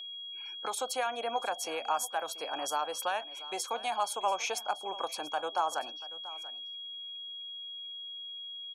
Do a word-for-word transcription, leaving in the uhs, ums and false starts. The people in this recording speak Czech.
Pro sociální demokracii a Starosty a nezávislé by shodně hlasovalo šest celá pět procenta dotázaných.